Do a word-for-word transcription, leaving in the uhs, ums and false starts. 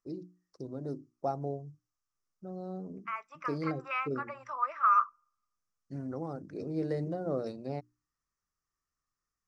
Ý, thì mới được qua môn. Nó À, chỉ kiểu cần như là tham gia có đi trường. thôi họ. Ừ, đúng rồi, kiểu như lên đó rồi nghe